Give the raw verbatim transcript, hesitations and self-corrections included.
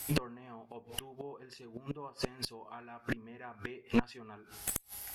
En el torneo obtuvo el segundo ascenso a la Primera B Nacional.